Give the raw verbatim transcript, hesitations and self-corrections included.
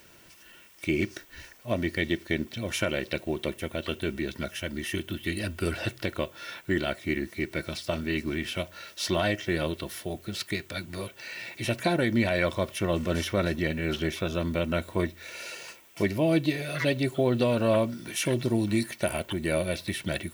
kép, amik egyébként a selejtek voltak, csak hát a többi az megsemmisült, úgyhogy ebből lettek a világhírű képek, aztán végül is a slightly out of focus képekből. És hát Károly Mihállyal kapcsolatban is van egy ilyen érzés az embernek, hogy hogy vagy az egyik oldalra sodródik, tehát ugye ezt ismerjük